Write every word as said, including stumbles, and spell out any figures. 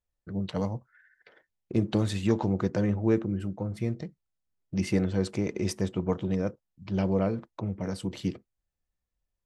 algún trabajo. Entonces yo como que también jugué con mi subconsciente, diciendo, ¿sabes qué? Esta es tu oportunidad laboral como para surgir.